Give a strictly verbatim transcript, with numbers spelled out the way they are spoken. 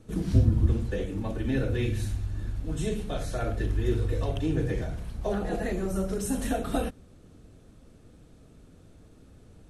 que o público não pegue numa primeira vez, um dia que passar a T V, alguém vai pegar. Alguém vai pegar os atores até agora.